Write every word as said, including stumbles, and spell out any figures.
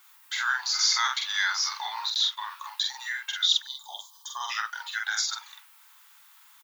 During the third year, the Ohms will continue to speak of Uthership and your destiny.